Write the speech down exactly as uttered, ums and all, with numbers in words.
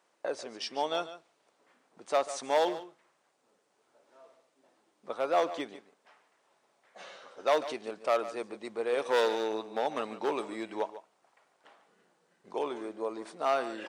עשרים ושמונה, בצד שמאל, וחז"ל כיוונים. חז"ל כיוונים לתאר את זה בדיברי אחד, מה אומרים גולה וידוע. גולה וידוע לפני,